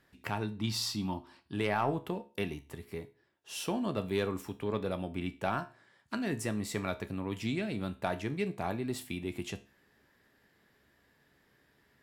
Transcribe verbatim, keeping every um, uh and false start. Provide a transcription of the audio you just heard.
Caldissimo, le auto elettriche sono davvero il futuro della mobilità? Analizziamo insieme la tecnologia, i vantaggi ambientali e le sfide che ci attendono.